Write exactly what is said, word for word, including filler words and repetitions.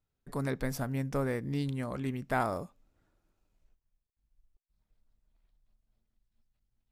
con el pensamiento de niño limitado.